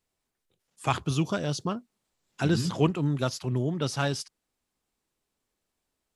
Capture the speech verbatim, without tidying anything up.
Fachbesucher erstmal. Alles mhm. rund um Gastronomen. Das heißt,